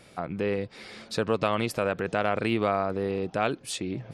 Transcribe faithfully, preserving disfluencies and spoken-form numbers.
de ser protagonista, de apretar arriba, de tal, sí,